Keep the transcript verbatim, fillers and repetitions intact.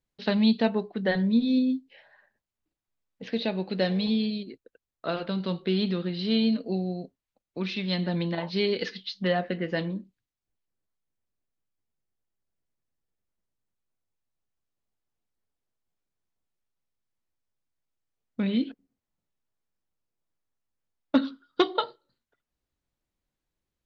famille, tu as beaucoup d'amis? Est-ce que tu as beaucoup d'amis euh, dans ton pays d'origine ou où tu viens d'aménager? Est-ce que tu t'es déjà fait des amis? Oui.